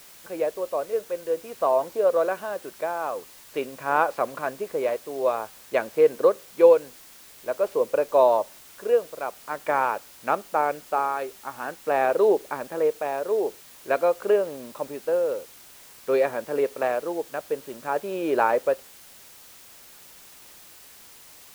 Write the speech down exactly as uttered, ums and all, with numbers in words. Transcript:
ขยายตัวต่อเนื่องเป็นเดือนที่สองที่ร้อยละ ห้าจุดเก้า สินค้าสำคัญที่ขยายตัวอย่างเช่นรถยนต์แล้วก็ส่วนประกอบเครื่องปรับอากาศน้ำตาลทรายอาหารแปรรูปอาหารทะเลแปรรูปแล้วก็เครื่องคอมพิวเตอร์โดยอาหารทะเลแปรรูปนับเป็นสินค้าที่หลายประ